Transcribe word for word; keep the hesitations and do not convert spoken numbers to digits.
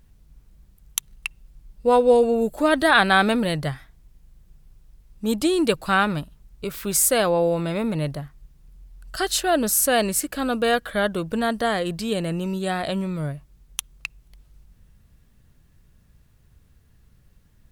Wɔwɔ wowukuo da anaa memene da? Me din de Kwame, efiri sɛ wɔwɔ me memene da. Ka kyerɛ no sɛ ne sika no bɛyɛ krado benada a edi yɛn anim yi anwummere.